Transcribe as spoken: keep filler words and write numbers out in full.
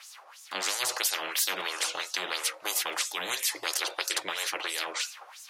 Els homes caçaven cérvols, antílops, búfals, conills i altres petits mamífers i aus.